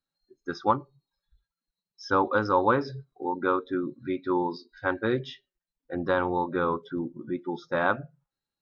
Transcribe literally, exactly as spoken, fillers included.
It's this one. So as always, we'll go to VTools fan page, and then we'll go to VTools tab,